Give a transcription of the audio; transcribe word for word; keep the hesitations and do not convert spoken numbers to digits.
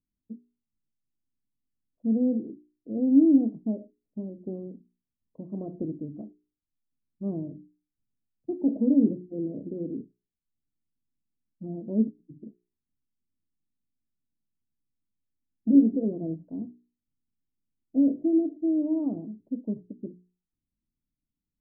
それになんかさい最近こうハマってるというか、はい。結構凝るんですよね、料理。はい、美味しいです。料理するのがですか？え、週末は結構してくる。